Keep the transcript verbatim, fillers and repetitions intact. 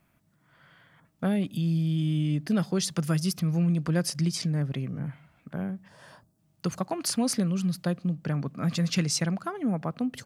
Да, и ты находишься под воздействием его манипуляций длительное время, да, то в каком-то смысле нужно стать, ну, прям вот вначале серым камнем, а потом потихоньку